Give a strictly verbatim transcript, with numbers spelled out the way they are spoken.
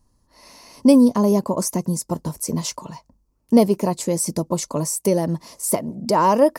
Není ale jako ostatní sportovci na škole. Nevykračuje si to po škole stylem jsem dark